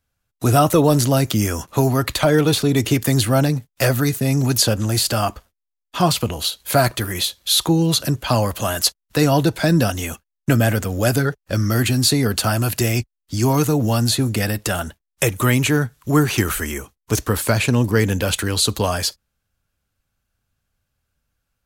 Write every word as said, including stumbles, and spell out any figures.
Without the ones like you, who work tirelessly to keep things running, everything would suddenly stop. Hospitals, factories, schools, and power plants, they all depend on you. No matter the weather, emergency, or time of day, you're the ones who get it done. At Grainger, we're here for you with professional-grade industrial supplies.